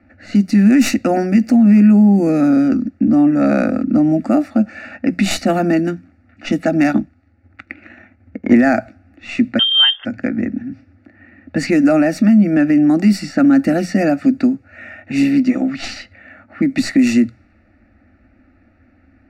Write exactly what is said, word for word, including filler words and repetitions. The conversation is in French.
Si tu veux, je, on met ton vélo euh, dans, le, dans mon coffre et puis je te ramène chez ta mère. Et là, je suis pas quand même. Parce que dans la semaine, il m'avait demandé si ça m'intéressait la photo. Je lui ai dit oui, oui, puisque j'ai